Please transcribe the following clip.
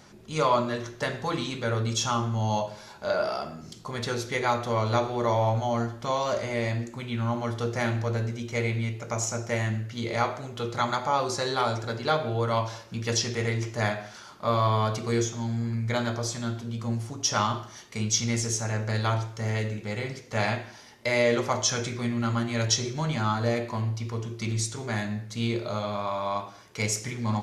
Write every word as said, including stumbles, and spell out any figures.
Io nel tempo libero, diciamo, eh, come ti ho spiegato, lavoro molto e quindi non ho molto tempo da dedicare ai miei passatempi e appunto tra una pausa e l'altra di lavoro mi piace bere il tè. Uh, tipo io sono un grande appassionato di Gong Fu Cha, che in cinese sarebbe l'arte di bere il tè, e lo faccio tipo in una maniera cerimoniale con tipo tutti gli strumenti uh, che esprimono